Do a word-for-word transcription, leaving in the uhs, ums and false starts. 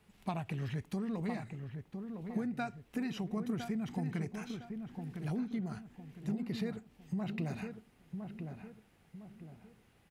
para que los lectores lo vean. Que los lectores lo vean. Cuenta tres o cuatro escenas concretas. La última tiene que ser más clara. Más clara.